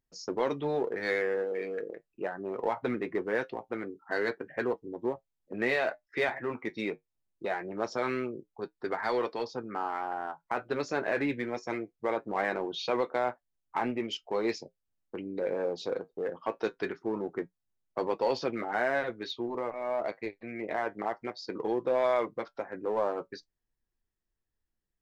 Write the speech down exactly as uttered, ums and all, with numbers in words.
بس برضو آه، يعني واحدة من الإيجابيات، واحدة من الحاجات الحلوة في الموضوع إن هي فيها حلول كتير. يعني مثلا كنت بحاول أتواصل مع حد مثلا قريبي مثلا في بلد معينة، والشبكة عندي مش كويسة في ال- آه، ش- في خط التليفون وكده. فبتواصل معاه بصورة أكني قاعد معاه في نفس الأوضة، بفتح اللي هو